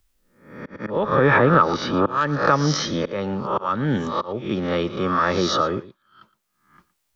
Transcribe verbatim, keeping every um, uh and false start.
如果佢喺牛池灣金池徑揾唔到便利店買汽水，